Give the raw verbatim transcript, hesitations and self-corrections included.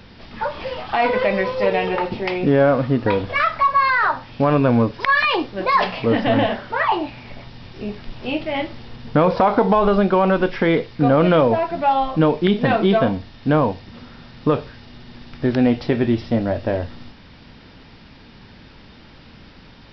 Isaac understood under the tree. Yeah, he did. One of them was Mine! listening. Mine! Ethan. No, soccer ball doesn't go under the tree. Go no, no. Soccer ball. No, Ethan, no, Ethan. Don't. No. Look, there's a nativity scene right there.